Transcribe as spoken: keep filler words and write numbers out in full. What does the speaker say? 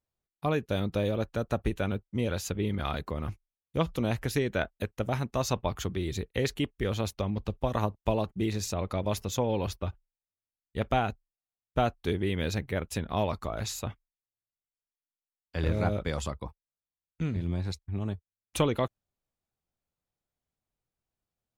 Alitajunta ei ole tätä pitänyt mielessä viime aikoina. Johtunut ehkä siitä, että vähän tasapaksu biisi, ei skippi-osastoa, mutta parhaat palat biisissä alkaa vasta soolosta ja päät, päättyy viimeisen kertsin alkaessa. Eli öö, räppiosako? Mm. Ilmeisesti, no niin. Se oli kaksi.